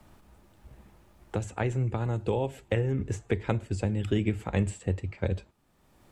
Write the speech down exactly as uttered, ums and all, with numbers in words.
Das Eisenbahner Dorf Elm ist bekannt für seine rege Vereinstätigkeit.